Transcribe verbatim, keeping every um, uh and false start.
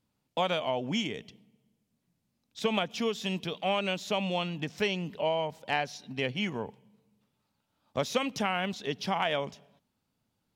others are weird. Some are chosen to honor someone they think of as their hero. Or sometimes a child